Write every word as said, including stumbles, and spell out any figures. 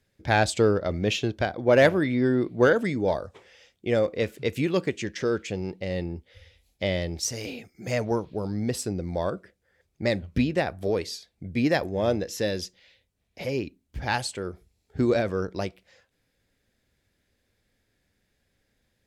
pastor, a missions pastor, whatever you, wherever you are, you know, if, if you look at your church and, and, and say, man, we're, we're missing the mark, man, be that voice, be that one that says, hey, pastor, whoever, like,